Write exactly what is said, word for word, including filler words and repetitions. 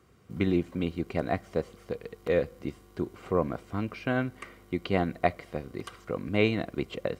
believe me, you can access the, uh, this to, from a function. You can access this from main, which is